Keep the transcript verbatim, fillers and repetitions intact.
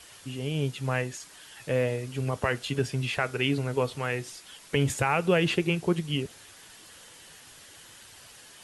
gente, mais é, de uma partida assim de xadrez, um negócio mais pensado, aí cheguei em Code Geass.